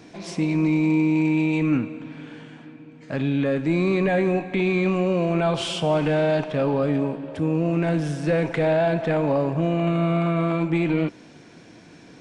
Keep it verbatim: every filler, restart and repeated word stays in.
سنين الذين يقيمون الصلاة ويؤتون الزكاة وهم بال